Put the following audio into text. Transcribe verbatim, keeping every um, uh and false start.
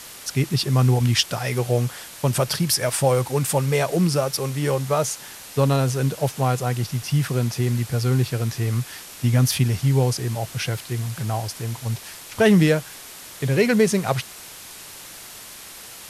Es geht nicht immer nur um die Steigerung von Vertriebserfolg und von mehr Umsatz und wie und was, sondern es sind oftmals eigentlich die tieferen Themen, die persönlicheren Themen, die ganz viele Heroes eben auch beschäftigen. Und genau aus dem Grund sprechen wir in regelmäßigen Abständen